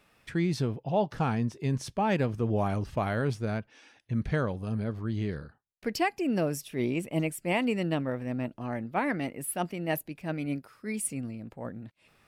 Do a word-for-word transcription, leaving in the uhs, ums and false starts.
trees of all kinds in spite of the wildfires that imperil them every year. Protecting those trees and expanding the number of them in our environment is something that's becoming increasingly important.